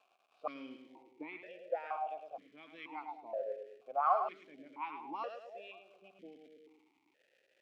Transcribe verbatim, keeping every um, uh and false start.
some basic out just how they got started. And I always say that I love seeing people